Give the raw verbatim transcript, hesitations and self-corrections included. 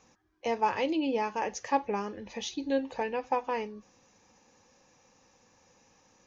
Er war einige Jahre als Kaplan in verschiedenen Kölner Pfarreien.